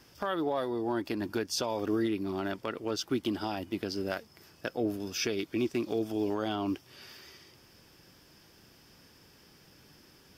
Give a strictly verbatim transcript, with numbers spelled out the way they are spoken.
Probably why we weren't getting a good solid reading on it, but it was squeaking high because of that, that oval shape. Anything oval around